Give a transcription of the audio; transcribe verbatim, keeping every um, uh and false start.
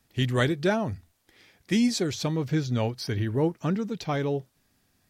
He'd write it down. These are some of his notes that he wrote under the title,